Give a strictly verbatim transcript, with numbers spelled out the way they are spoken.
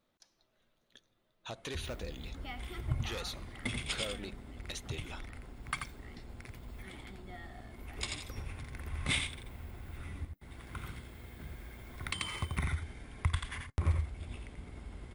Ha tre fratelli, Jason, Curly e Stella.